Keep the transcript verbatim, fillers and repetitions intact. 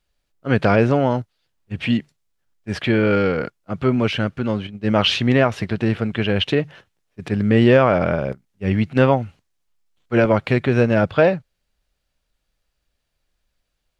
Non, mais t'as raison, hein. Et puis, c'est ce que, un peu, moi, je suis un peu dans une démarche similaire. C'est que le téléphone que j'ai acheté, c'était le meilleur euh, il y a huit neuf ans. Je peux l'avoir quelques années après.